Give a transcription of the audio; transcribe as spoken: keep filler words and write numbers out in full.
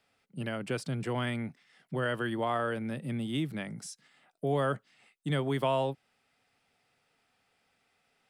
you know, just enjoying wherever you are in the in the evenings. Or, you know, we've all